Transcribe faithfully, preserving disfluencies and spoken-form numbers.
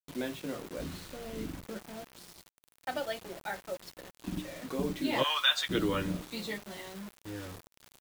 mention our website, perhaps? How about, like, our hopes for the future? Go to... Yeah. Oh, that's a good one. Future plan. Yeah.